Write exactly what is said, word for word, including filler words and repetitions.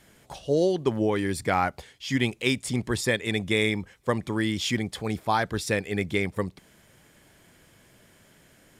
cold the Warriors got, shooting eighteen percent in a game from three, shooting twenty-five percent in a game from three.